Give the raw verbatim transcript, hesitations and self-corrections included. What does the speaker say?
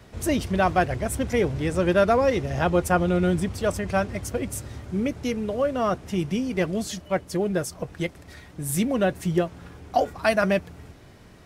Ich bin am weiteren Gastreplay und hier ist er wieder dabei, der Herbolzheimer neunundsiebzig aus dem kleinen X V X mit dem neuner T D der russischen Fraktion, das Objekt siebenhundertvier auf einer Map